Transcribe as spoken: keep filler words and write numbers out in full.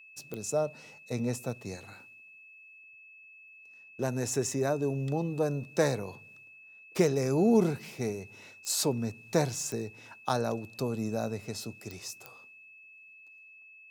expresar en esta tierra. La necesidad de un mundo entero que le urge someterse a la autoridad de Jesucristo.